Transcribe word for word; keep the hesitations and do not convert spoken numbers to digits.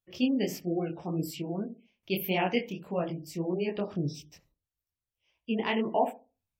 Kindeswohlkommission gefährdet die Koalition jedoch nicht. In einem oft